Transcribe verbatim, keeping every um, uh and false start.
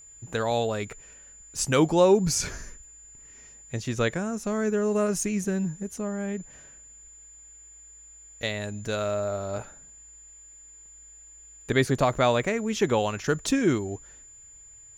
they're all like snow globes. And she's like, oh, sorry, they're a little out of season. It's all right. And uh, they basically talk about like, hey, we should go on a trip too.